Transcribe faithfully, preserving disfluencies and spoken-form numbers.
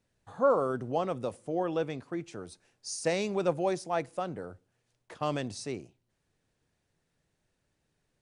heard one of the four living creatures saying with a voice like thunder, "Come and see."